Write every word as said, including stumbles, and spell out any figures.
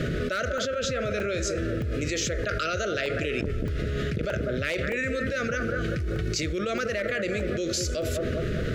তার পাশাপাশি আমাদের রয়েছে নিজস্ব একটা আলাদা লাইব্রেরি। এবার লাইব্রেরির মধ্যে আমরা যেগুলো আমাদের একাডেমিক বুকস অফ